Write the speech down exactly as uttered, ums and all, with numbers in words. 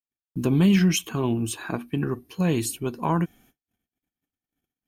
The major stones have been replaced with artificial